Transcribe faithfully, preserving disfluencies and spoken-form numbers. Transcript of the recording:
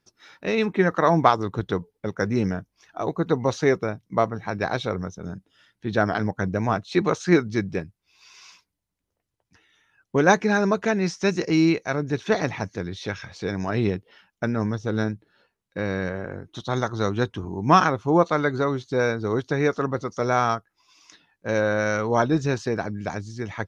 يمكن يقرؤون بعض الكتب القديمة أو كتب بسيطة، باب الحادي عشر مثلا في جامع المقدمات، شيء بسيط جدا، ولكن هذا ما كان يستدعي ردة فعل حتى للشيخ حسين المؤيد أنه مثلا أه تطلق زوجته. ما أعرف هو طلق زوجته، زوجته هي طلبت الطلاق، أه والدها السيد عبد العزيز الحكيم